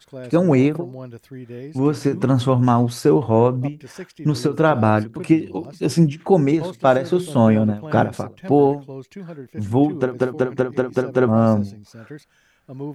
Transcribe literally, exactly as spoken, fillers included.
que é um erro você transformar o seu hobby no seu trabalho. Porque, assim, de começo parece o sonho, né? O cara fala, pô, vou... Tra, tra, tra, tra, tra, tra, tra, tra,